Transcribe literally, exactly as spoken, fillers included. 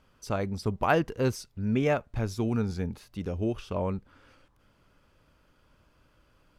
zeigen, sobald es mehr Personen sind, die da hochschauen,